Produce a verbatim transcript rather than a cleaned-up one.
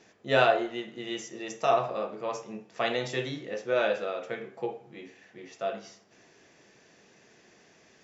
ya it it it is it is tough uh because in financially as well as uh trying to cope with with studies